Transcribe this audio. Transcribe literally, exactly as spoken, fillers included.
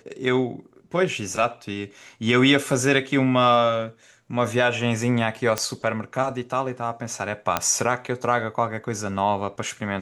Eu, pois, exato, e, e eu ia fazer aqui uma, uma viagenzinha aqui ao supermercado e tal, e estava a pensar, epá, será que eu trago qualquer coisa nova para experimentar?